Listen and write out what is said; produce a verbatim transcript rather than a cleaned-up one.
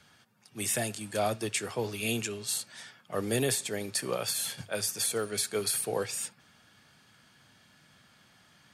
We thank you, God, that your holy angels are ministering to us as the service goes forth.